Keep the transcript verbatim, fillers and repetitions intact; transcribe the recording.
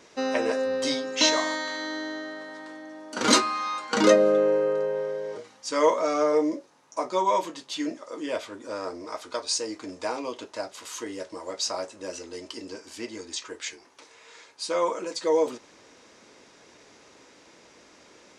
en a D sharp. So um, I'll go over the tune. Oh, yeah, for, um, I forgot to say you can download the tab for free at my website. There's a link in the video description. So let's go over